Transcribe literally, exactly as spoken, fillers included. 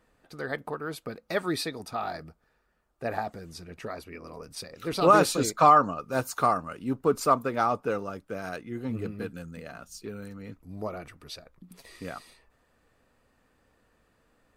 to their headquarters, but every single time that happens, and it drives me a little insane. There's well, obviously... that's just karma. That's karma. You put something out there like that, you're going to get mm-hmm. bitten in the ass. You know what I mean? one hundred percent. Yeah.